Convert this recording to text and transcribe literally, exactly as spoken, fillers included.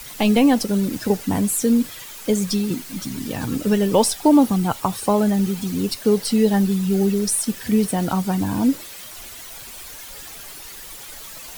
eng dengeren groep mensen is die, die um, willen loskomen van de afvallen en die dieetcultuur en die jojo-cyclus en af en aan.